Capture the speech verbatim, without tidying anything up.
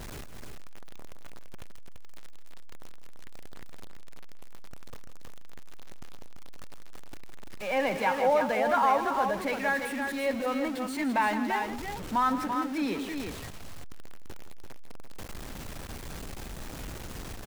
Evet, yani orada ya da Avrupa'da tekrar Türkiye'ye dönmek için bence mantıklı değil.